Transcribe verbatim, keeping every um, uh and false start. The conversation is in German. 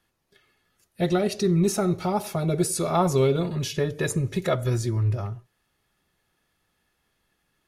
Er gleicht dem Nissan Pathfinder bis zur A-Säule und stellt dessen Pickup-Version dar.